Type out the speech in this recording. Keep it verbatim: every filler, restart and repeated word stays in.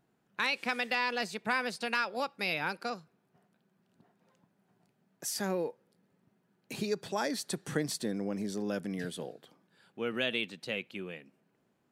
I ain't coming down unless you promise to not whoop me, Uncle. So, he applies to Princeton when he's eleven years old. We're ready to take you in.